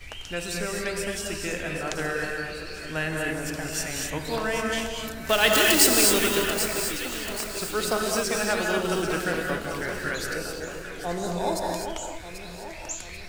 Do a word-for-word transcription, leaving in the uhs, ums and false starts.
necessarily make sense to get another lens in this kind of same focal range, but I did do something a little different. So first off, this is going to have a little bit of a different focal characteristic. On the walls,